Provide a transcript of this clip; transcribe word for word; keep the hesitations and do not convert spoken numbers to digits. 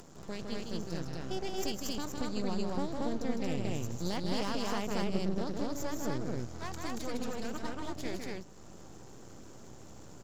Breaking Kingdom. It's time for you on cold winter days. Let the outside in and look inside. Let's enjoy the cultures.